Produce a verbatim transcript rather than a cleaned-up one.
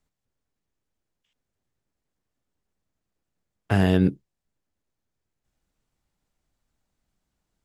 And